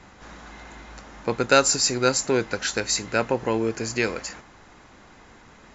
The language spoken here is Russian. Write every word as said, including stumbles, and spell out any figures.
Попытаться всегда стоит, так что я всегда попробую это сделать.